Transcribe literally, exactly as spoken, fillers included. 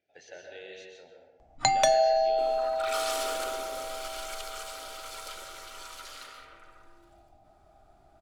A pesar de esto, Lara siguió